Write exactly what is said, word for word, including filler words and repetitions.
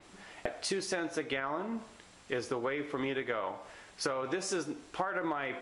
At two cents a gallon is the way for me to go. So this is part of my